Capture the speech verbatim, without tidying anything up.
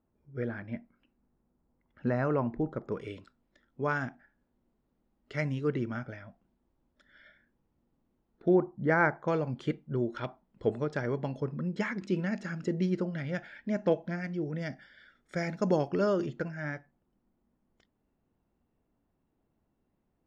เวลาเนี้ยแล้วลองพูดกับตัวเองว่าแค่นี้ก็ดีมากแล้วพูดยากก็ลองคิดดูครับผมเข้าใจว่าบางคนมันยากจริงนะอาจารย์จะดีตรงไหนอะเนี่ยตกงานอยู่เนี่ยแฟนก็บอกเลิกอีกต่างหาก